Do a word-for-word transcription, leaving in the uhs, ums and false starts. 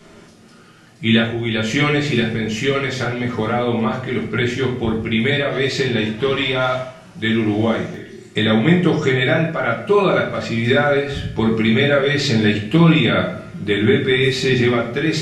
Y las jubilaciones y las pensiones han mejorado más que los precios por primera vez en la historia del Uruguay. El aumento general para todas las pasividades por primera vez en la historia del B P S lleva tres